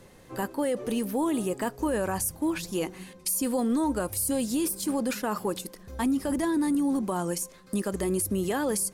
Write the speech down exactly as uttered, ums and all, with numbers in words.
Какое приволье, какое роскошье! Всего много, все есть, чего душа хочет. А никогда она не улыбалась, никогда не смеялась,